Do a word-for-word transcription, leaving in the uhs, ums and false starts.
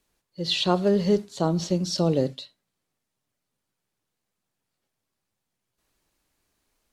His shovel hit something solid.